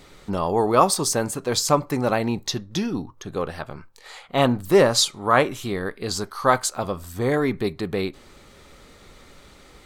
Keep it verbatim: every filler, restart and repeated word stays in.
No, or we also sense that there's something that I need to do to go to heaven. And this right here is the crux of a very big debate